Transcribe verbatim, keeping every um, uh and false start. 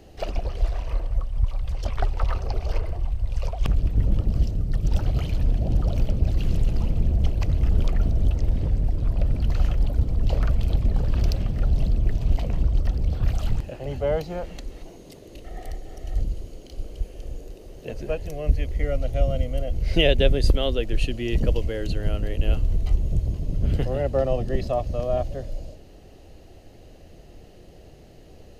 Any bears yet? Expecting one to appear on the hill any minute. Yeah, it definitely smells like there should be a couple bears around right now. We're gonna burn all the grease off though after.